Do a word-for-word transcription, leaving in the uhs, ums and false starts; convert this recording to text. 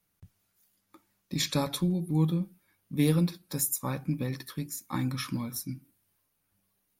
Die Statue wurde während des Zweiten Weltkriegs eingeschmolzen.